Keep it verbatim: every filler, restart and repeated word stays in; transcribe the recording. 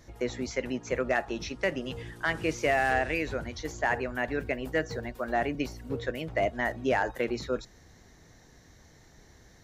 sui servizi erogati ai cittadini, anche se ha reso necessaria una riorganizzazione con la ridistribuzione interna di altre risorse.